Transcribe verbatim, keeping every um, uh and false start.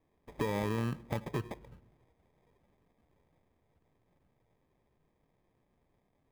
staring at it.